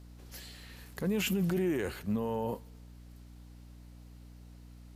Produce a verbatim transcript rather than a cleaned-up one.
Конечно, грех, но